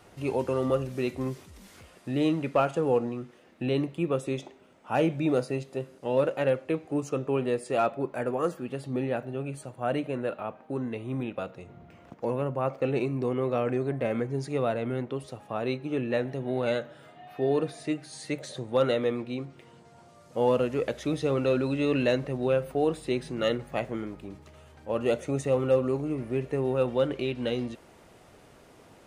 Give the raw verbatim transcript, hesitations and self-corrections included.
की autonomous breaking, lane departure warning, lane keep assist, high beam assist और adaptive cruise control जैसे आपको advance features मिल जाते हैं जो कि सफारी के अंदर आपको नहीं मिल पाते। और अगर बात कर लें इन दोनों गाड़ियों के डायमेंशंस के बारे में तो सफारी की जो लेंथ है वो है four six six one M M की और जो एक्स यू सेवन डब्ल्यू की जो लेंथ है वो है four six nine five M M की और जो एक्स यू सेवन डब्ल्यू की जो विड्थ है वो है वन एट नाइन